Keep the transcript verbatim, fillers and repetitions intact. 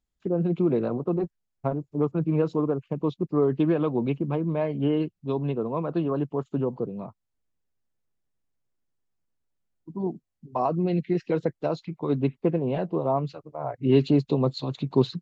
की टेंशन क्यों ले रहा है वो तो देख। हर अगर उसने तीन हजार सोल्व कर रखे हैं तो उसकी प्रायोरिटी भी अलग होगी कि भाई मैं ये जॉब नहीं करूंगा, मैं तो ये वाली पोस्ट पे जॉब करूंगा। तो बाद में इंक्रीज कर सकता है, उसकी कोई दिक्कत नहीं है। तो आराम से अपना ये चीज तो मत सोच कि कुछ